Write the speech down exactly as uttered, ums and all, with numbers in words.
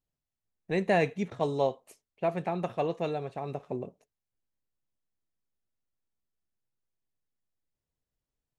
ان انت هتجيب خلاط. مش عارف انت عندك خلاط ولا مش عندك خلاط.